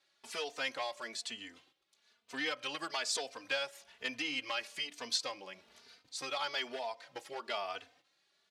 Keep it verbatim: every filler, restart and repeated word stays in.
fulfill thank offerings to you. For you have delivered my soul from death, indeed my feet from stumbling, so that I may walk before God